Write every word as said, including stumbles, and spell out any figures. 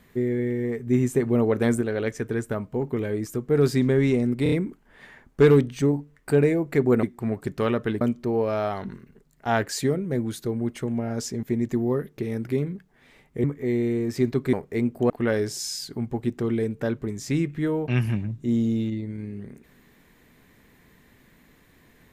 Eh, dijiste, bueno, Guardianes de la Galaxia tres tampoco la he visto, pero sí me vi Endgame. Pero yo creo que, bueno, como que toda la película en cuanto a, a acción me gustó mucho más Infinity War que Endgame. Em, eh, siento que no, en cuanto es un poquito lenta al principio Ujú. y,